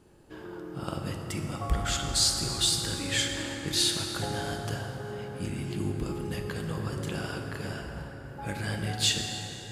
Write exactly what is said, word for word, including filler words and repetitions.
Vetima prošlosti ostaviš, jer svaka nada ili ljubav neka nova draga rane će